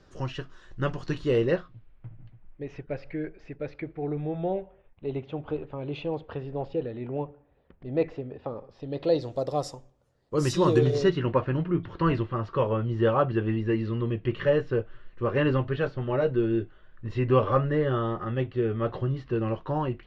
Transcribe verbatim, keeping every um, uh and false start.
franchir n'importe qui à L R. Mais c'est parce que c'est parce que pour le moment, l'élection, pré... enfin l'échéance présidentielle, elle est loin. Mais mec, c'est... Enfin, ces mecs-là, ils ont pas de race. Hein. Ouais, mais si, tu vois, en deux mille dix-sept, euh... ils l'ont pas fait non plus. Pourtant, ils ont fait un score euh, misérable. Ils avaient, ils ont nommé Pécresse. Tu vois, rien les empêchait à ce moment-là de d'essayer de ramener un, un mec macroniste dans leur camp et puis